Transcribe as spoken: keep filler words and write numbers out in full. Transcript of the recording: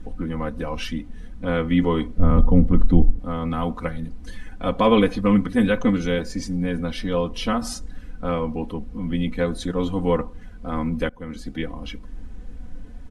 ovplyvňovať ďalší vývoj konfliktu na Ukrajine. Pavel, ja ti veľmi pekne ďakujem, že si si dnes našiel čas. Bol to vynikajúci rozhovor. Ďakujem, že si prijal naše.